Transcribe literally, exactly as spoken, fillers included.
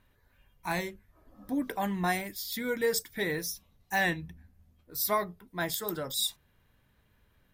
I put on my surliest face and shrugged my shoulders.